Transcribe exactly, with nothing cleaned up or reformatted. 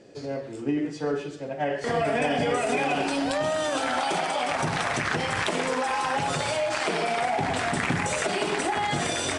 If you leave her, she's going to act something.